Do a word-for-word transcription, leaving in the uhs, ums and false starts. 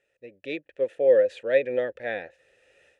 They gaped before us right in our path.